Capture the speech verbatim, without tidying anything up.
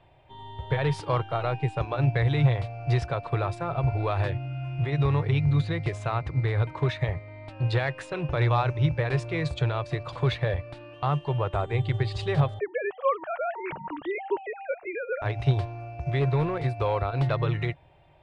Paris और कारा के संबंध पहले हैं, जिसका खुलासा अब हुआ है। वे दोनों एक दूसरे के साथ बेहद खुश हैं। जैक्सन परिवार भी पेरिस के इस चुनाव से खुश है। आपको बता दें कि पिछले हफ्ते आई थी। वे दोनों इस दौरान डबल डेट